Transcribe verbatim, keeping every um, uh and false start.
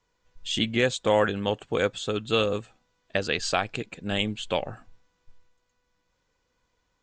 She guest starred in multiple episodes of as a psychic named Star.